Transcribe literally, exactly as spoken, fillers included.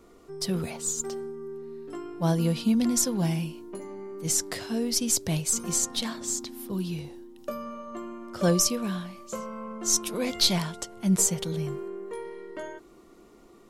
to rest. While your human is away, this cozy space is just for you. Close your eyes, stretch out and settle in.